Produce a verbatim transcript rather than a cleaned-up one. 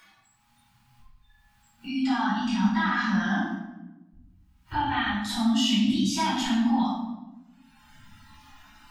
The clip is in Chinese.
遇到一条大河，爸爸从水底下穿过。